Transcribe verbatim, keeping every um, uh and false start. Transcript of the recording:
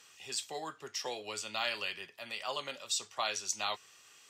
His forward patrol was annihilated, and the element of surprise is now